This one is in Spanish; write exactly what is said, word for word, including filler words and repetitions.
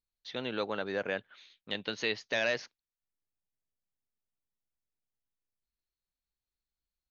y luego en la vida real. Entonces, te agradezco.